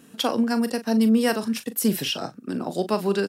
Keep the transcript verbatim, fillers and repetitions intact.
Der Umgang mit der Pandemie ja doch ein spezifischer. In Europa wurde